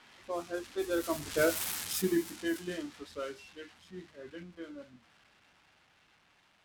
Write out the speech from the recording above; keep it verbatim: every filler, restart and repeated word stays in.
For help with her computer, she repeatedly emphasized that she hadn't done anything.